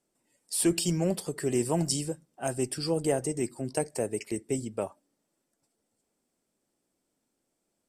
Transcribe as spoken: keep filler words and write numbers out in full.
Ce qui montre que les Vendives avaient toujours gardé des contacts avec les Pays-Bas.